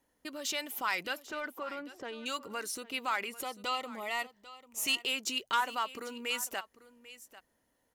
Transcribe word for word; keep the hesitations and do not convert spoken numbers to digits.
हे भशेन फायदो चड करून संयुग वर्सुकी वाडीचो दर म्हळ्यार सी ए जी आर वापरून मेजता.